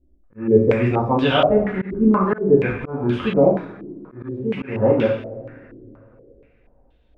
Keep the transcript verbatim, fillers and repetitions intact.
Le service d'incendie rappelle qu'il est primordial de faire preuve de prudence et de suivre les règles.